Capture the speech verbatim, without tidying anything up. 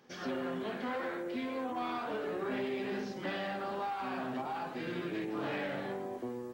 Soon the turkey wild, the greatest man alive, I do declare.